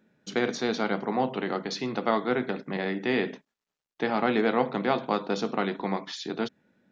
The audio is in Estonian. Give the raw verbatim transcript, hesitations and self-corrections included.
V R C sarja promootoriga, kes hindab väga kõrgelt meie ideed teha ralli veel rohkem pealtvaatajasõbralikumaks ja tõsta